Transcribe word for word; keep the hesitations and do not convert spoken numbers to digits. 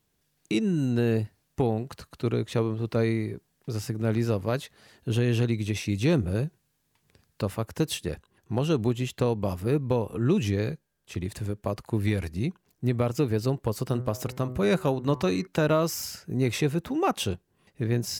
Inny punkt, który chciałbym tutaj zasygnalizować, że jeżeli gdzieś jedziemy, to faktycznie może budzić to obawy, bo ludzie, czyli w tym wypadku wierni, nie bardzo wiedzą, po co ten pastor tam pojechał. No to i teraz niech się wytłumaczy. Więc